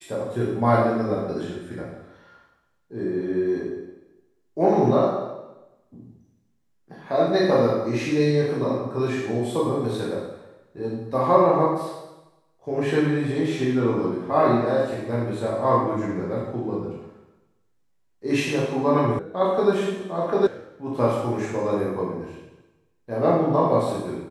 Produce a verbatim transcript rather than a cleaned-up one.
İşte atıyorum mahallenden arkadaşım filan. Ee, onunla her ne kadar eşin en yakın arkadaşın olsa da mesela e, daha rahat konuşabileceğin şeyler olabilir. Hayır, erkekler mesela argo cümleler kullanır. Eşine kullanamıyor. Arkadaşın, arkadaş bu tarz konuşmalar yapabilir. Yani ben bundan bahsediyorum.